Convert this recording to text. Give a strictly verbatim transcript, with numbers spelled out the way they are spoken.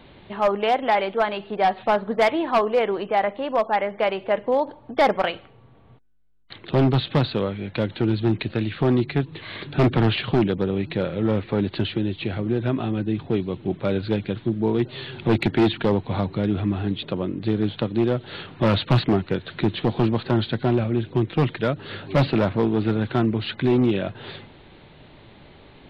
هەولێر لە لێدوانێکیدا سوپاسگوزاری هەولێر و ئیدارەکەی بۆ پارێزگاری کەرکووک دەربڕی. طبعا بەسپاسەوە کاکتۆر دەزبن کە تەلیفۆنی کرد هەم پەرۆشی خۆی لەبەرەوەی کە لەفای لە چەند شوێنێکی هەولێر هەم ئامادەی خۆی وەکو پارێزگای کەرکووک بۆەوەی ئەوەی کە پێویست بکە وەکو هاوکاری و هەماهەنگی تەبەن جێڕێژ تەقدیرە و سپاسمان کرد کە چوە خۆشبەختانە شتەکان لە هەولێر کۆنترۆل کرا ڕاستە لافە وەزارەکان بەو شکلەی نییە